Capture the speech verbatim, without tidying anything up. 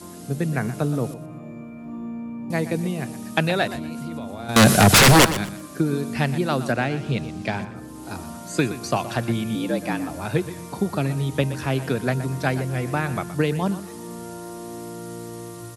มันเป็นหนังตลกไงกันเนี่ยอันนี้แหละที่ที่บอกว่าพระบุตรนะคือแทนที่เราจะได้เห็นการสืบสอบคดีนี้โดยการแบบว่าเฮ้ยคู่กรณีเป็นใครเกิดแรงจูงใจยังไงบ้างแบบเรมอน